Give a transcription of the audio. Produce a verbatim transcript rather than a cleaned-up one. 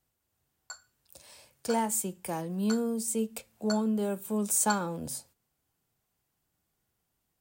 Classical music, wonderful sounds.